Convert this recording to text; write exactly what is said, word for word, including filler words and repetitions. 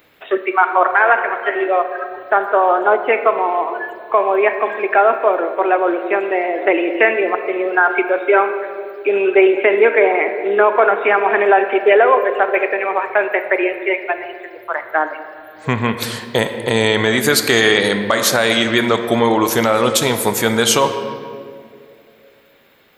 Las últimas jornadas que hemos tenido tanto noche como, como días complicados por, por la evolución de, del incendio. Hemos tenido una situación de incendio que no conocíamos en el archipiélago, a pesar de que tenemos bastante experiencia en grandes incendios forestales. eh, eh, me dices que vais a ir viendo cómo evoluciona la noche y en función de eso